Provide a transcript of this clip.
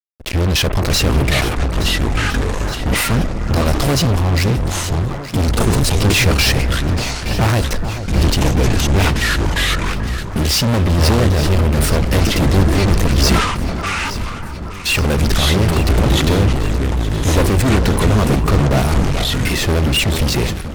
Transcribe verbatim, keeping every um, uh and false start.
Tu en échappant à ses regards. Enfin, dans la troisième rangée, il trouva ce qu'il cherchait. « Arrête !» dit-il à voix de Il s'immobilisait derrière une forme L T D métallisée. Sur la vitre arrière du conducteur, il avait vu l'autocollant avec code barre, et cela lui suffisait.